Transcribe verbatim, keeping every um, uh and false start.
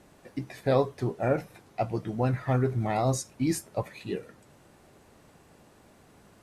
It fell to earth about one hundred miles east of here.